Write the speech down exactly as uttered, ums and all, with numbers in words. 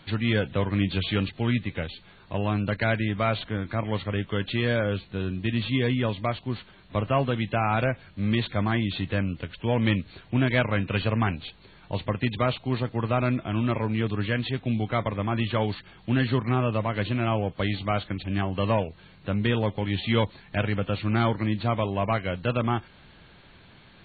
majoria d'organitzacions polítiques. L'endacari basc Carlos Garaikoetxea es dirigia ahir als bascos per tal d'evitar ara, més que mai, i citem textualment, una guerra entre germans. Els partits bascos acordaren en una reunió d'urgència convocar per demà dijous una jornada de vaga general al País Basc en senyal de dol. També la coalició Herri Batasuna organitzava la vaga de demà